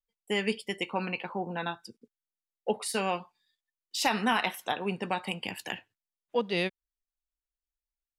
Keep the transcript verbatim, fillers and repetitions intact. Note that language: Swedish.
jätteviktigt i kommunikationen att också känna efter och inte bara tänka efter. Och du,